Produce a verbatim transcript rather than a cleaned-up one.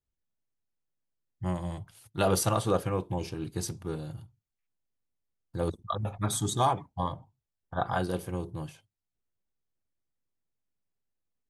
اه اه. لا بس انا اقصد ألفين واتناشر اللي كسب آه، لو السؤال نفسه صعب اه. لا عايز ألفين واتناشر.